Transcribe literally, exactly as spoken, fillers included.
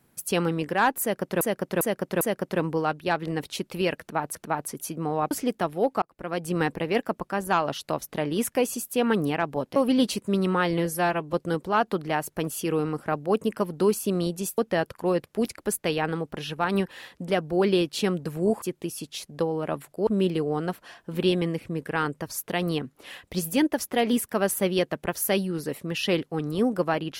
Тема миграция, которая, которая, которая, которым была объявлена в четверг, двадцать седьмого, после того, как проводимая проверка показала, что австралийская система не работает. Увеличит минимальную заработную плату для спонсируемых работников до семидесяти и откроет путь к постоянному проживанию для более чем двух тысяч долларов в год миллионов временных мигрантов в стране. Президент Австралийского совета профсоюзов Мишель О'Нил говорит,